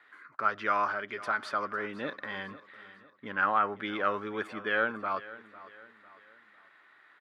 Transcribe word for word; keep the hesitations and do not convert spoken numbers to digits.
I'm glad y'all had a good time celebrating it, and you know, I will be I will be with you there in about